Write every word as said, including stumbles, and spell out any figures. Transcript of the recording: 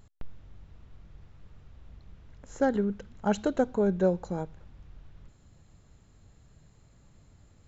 салют а что такое del club